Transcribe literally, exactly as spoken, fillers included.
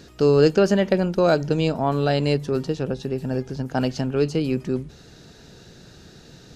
তো দেখতে পাচ্ছেন এটা কিন্তু একদমই অনলাইনে চলছে সরাসরি। এখানে দেখতে পাচ্ছেন কানেকশান রয়েছে ইউটিউব